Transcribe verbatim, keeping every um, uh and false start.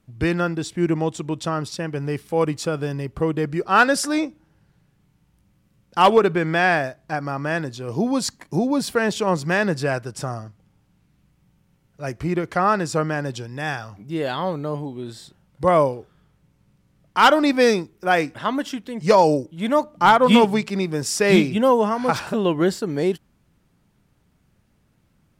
been undisputed multiple times champion. They fought each other in their pro debut. Honestly, I would have been mad at my manager. Who was who was Fran Strong's manager at the time? Like, Peter Khan is her manager now. Yeah, I don't know who was. Bro, I don't even, like. How much you think? Yo, you know, I don't you, know if we can even say. You, you know how much Clarissa made?